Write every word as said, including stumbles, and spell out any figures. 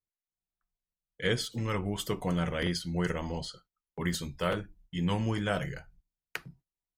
Es un arbusto con la raíz muy ramosa, horizontal y no muy larga.